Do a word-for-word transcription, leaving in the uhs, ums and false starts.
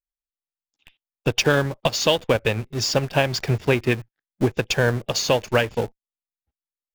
The term assault weapon is sometimes conflated with the term assault rifle.